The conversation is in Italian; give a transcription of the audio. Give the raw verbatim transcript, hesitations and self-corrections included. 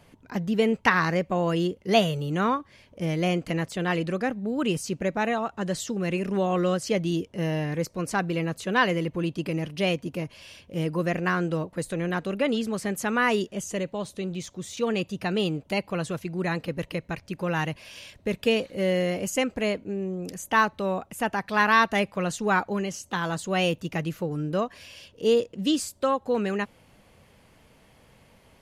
a diventare poi l'E N I, no? eh, l'Ente Nazionale Idrocarburi, e si preparò ad assumere il ruolo sia di eh, responsabile nazionale delle politiche energetiche, eh, governando questo neonato organismo, senza mai essere posto in discussione eticamente. Ecco la sua figura anche perché è particolare, perché eh, è sempre mh, stato, è stata acclarata, ecco, la sua onestà, la sua etica di fondo, e visto come una